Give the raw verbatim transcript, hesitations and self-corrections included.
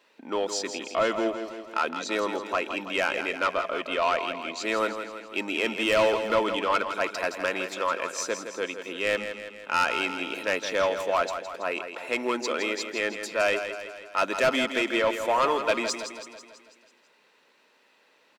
North Sydney Oval. Uh, New Zealand will play India in another O D I in New Zealand. In the N B L, Melbourne United play Tasmania tonight at seven thirty p m. Uh, in the N H L, Flyers play Penguins on E S P N today. Uh, the W B B L final, that is